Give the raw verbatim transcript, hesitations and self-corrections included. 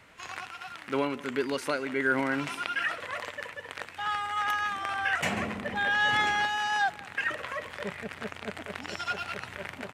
The one with the bit slightly bigger horns.